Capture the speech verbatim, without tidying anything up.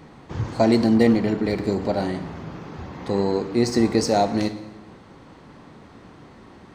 खाली धंधे needle plate के ऊपर आएँ। तो इस तरीके से आपने